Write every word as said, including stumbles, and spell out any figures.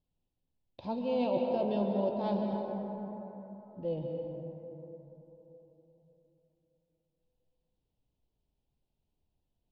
방에 없다면 뭐 다, 네.